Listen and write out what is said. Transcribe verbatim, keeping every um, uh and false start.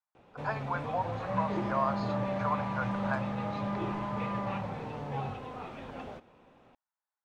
The Penguin wobbles across the ice, joining her companions.